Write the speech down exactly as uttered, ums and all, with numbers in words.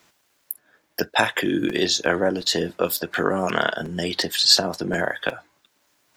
The pacu is a relative of the piranha and native to South America.